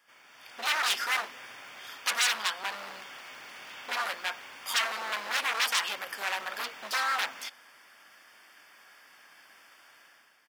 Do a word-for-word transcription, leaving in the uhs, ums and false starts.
ยังดีขึ้นแต่พอหลังๆมันมันเหมือนแบบพอมันไม่รู้ว่าสาเหตุมันคืออะไรมันก็ยาก